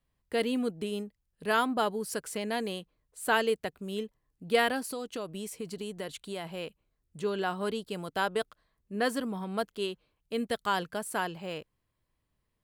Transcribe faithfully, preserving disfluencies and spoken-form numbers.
کریم الدین رام بابو سکسینہ نے سال تکمیل گیارہ سو چوبیس ہجری درج کیا ہے جو لاہوری کے مطابق نذر محمد کے انتقال کا سال ہے۔